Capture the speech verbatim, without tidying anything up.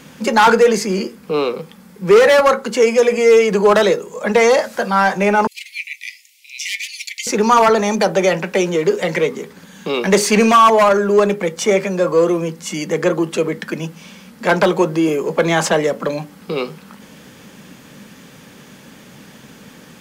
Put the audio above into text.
నాకు తెలిసి వేరే వర్క్ చేయగలిగే ఇది కూడా లేదు. అంటే నా నేను సినిమా వాళ్ళని ఏం పెద్దగా ఎంటర్టైన్ చేయడు, ఎంకరేజ్ చేయడు. అంటే సినిమా వాళ్ళు అని ప్రత్యేకంగా గౌరవం ఇచ్చి దగ్గర కూర్చోబెట్టుకుని గంటల కొద్ది ఉపన్యాసాలు చెప్పడము,